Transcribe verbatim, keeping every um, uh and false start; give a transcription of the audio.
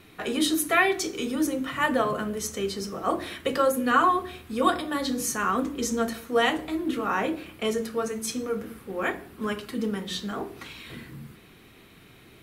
You should start using pedal on this stage as well, because now your imagined sound is not flat and dry as it was in Timur before, like two-dimensional.